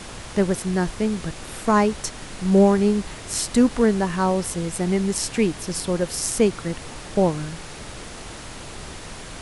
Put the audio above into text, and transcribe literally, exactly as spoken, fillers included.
There was nothing but fright, mourning, stupor in the houses, and in the streets a sort of sacred horror.